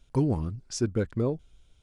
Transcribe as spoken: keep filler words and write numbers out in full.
"Go on," said Bechamel.